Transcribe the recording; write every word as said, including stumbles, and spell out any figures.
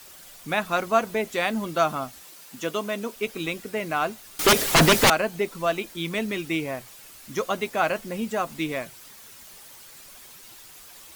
ਮੈਂ ਹਰ ਵਾਰ ਬੇਚੈਨ ਹੁੰਦਾ ਹਾਂ ਜਦੋਂ ਮੈਨੂੰ ਇੱਕ ਲਿੰਕ ਦੇ ਨਾਲ ਇੱਕ ਅਧਿਕਾਰਤ ਦਿੱਖ ਵਾਲੀ ਈਮੇਲ ਮਿਲਦੀ ਹੈ ਜੋ ਅਧਿਕਾਰਤ ਨਹੀਂ ਜਾਪਦੀ ਹੈ।